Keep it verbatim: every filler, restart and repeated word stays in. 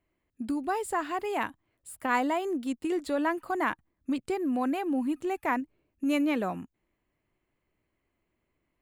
Dubai ᱥᱟᱦᱟᱨ ᱨᱮᱭᱟᱜ ᱥᱠᱟᱭᱼᱞᱟᱭᱤᱱ ᱜᱤᱛᱤᱞ ᱡᱚᱞᱟᱝ ᱠᱷᱚᱱᱟᱜ ᱢᱤᱫᱴᱟᱝ ᱢᱚᱱᱮ ᱢᱩᱦᱤᱛ ᱞᱮᱠᱟᱱ ᱧᱮᱱᱮᱞᱚᱢ ᱾